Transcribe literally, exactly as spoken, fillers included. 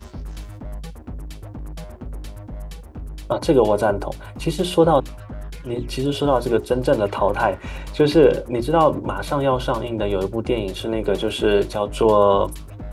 啊，这个我赞同。其实说到你，其实说到这个真正的淘汰，就是你知道马上要上映的有一部电影是那个，就是叫做